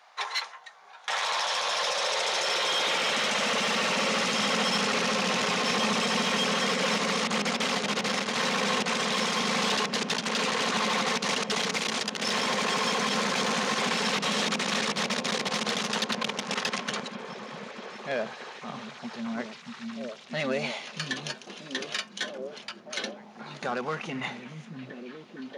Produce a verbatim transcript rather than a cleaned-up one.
Yeah, oh, it didn't work. Anyway, you got it working.